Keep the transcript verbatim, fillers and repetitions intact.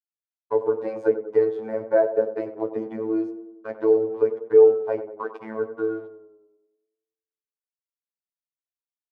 For things like Genshin Impact, I think what they do is like they'll like build hyper characters